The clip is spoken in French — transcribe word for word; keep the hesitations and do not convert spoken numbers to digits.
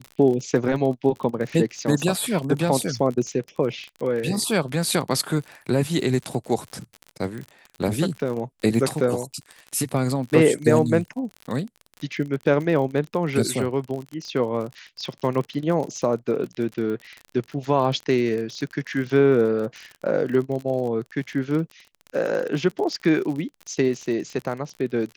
beau, c'est vraiment beau comme Mais, réflexion, mais bien ça, sûr, mais de bien prendre sûr. soin de ses proches. Bien Ouais, sûr, bien sûr, parce que la vie, elle est trop courte. T'as vu? La vie, exactement, elle est trop exactement. courte. Si par exemple, toi, Mais, tu mais en gagnes. même temps, Oui, si tu me permets, en même temps, je, bien je sûr. rebondis sur, euh, sur ton opinion, ça, de, de, de, de pouvoir acheter euh, ce que tu veux, euh, euh, le moment euh, que tu veux. Euh, je pense que oui, c'est, c'est, c'est un aspect de,